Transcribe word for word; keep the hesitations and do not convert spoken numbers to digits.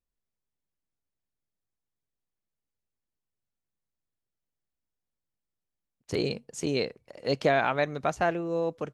Sí, sí, es que a, a ver, me pasa algo